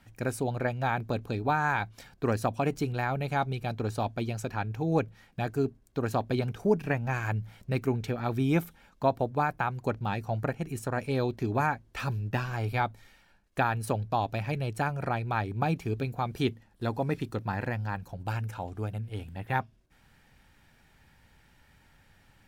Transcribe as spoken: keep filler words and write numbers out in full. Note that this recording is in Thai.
กระทรวงแรงงานเปิดเผยว่าตรวจสอบข้อเท็จจริงแล้วนะครับมีการตรวจสอบไปยังสถานทูตนะคือตรวจสอบไปยังทูตแรงงานในกรุงเทลอาวีฟก็พบว่าตามกฎหมายของประเทศอิสราเอลถือว่าทำได้ครับการส่งต่อไปให้ในายจ้างรายใหม่ไม่ถือเป็นความผิดแล้วก็ไม่ผิดกฎหมายแรงงานของบ้านเขาด้วยนั่นเองนะครับ